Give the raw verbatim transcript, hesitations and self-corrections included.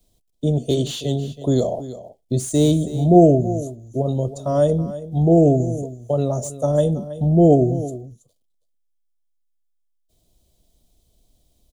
In Haitian Creole, you say move one more time, move one last time, move.